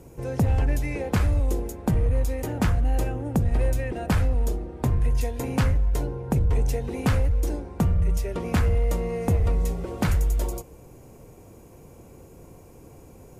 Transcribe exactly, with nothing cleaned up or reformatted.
तो जान दिया तू तेरे बिना मैं रहूं मेरे बिना तू ते चलिए तू ते चलिए तू ते चलिए